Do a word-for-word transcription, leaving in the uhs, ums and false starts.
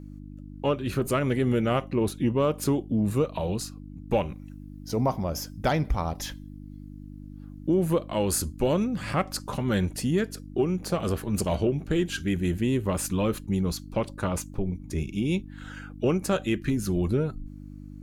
Und ich würde sagen, dann gehen wir nahtlos über zu Uwe aus Bonn. So machen wir es. Dein Part. Uwe aus Bonn hat kommentiert unter, also auf unserer Homepage w w w punkt wasläuft Bindestrich podcast punkt de unter Episode